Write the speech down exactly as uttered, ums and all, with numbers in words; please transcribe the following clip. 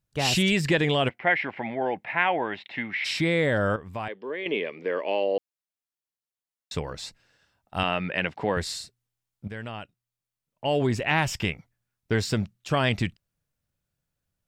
guest. She's getting a lot of pressure from world powers to share vibranium. They're all source. Um, and, of course, they're not always asking. There's some trying to